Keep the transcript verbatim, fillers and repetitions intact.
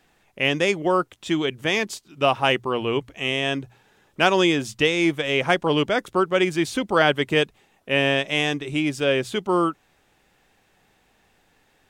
and they work to advance the Hyperloop. And not only is Dave a Hyperloop expert, but he's a super advocate, uh, and he's a super